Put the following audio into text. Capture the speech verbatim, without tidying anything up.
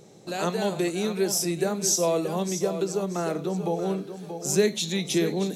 اما به این رسیدم سالها میگم بذار مردم با اون ذکری که اون